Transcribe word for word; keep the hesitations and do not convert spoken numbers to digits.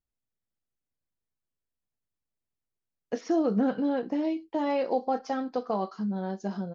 そう、な、な、大体おばちゃんとかは必ず話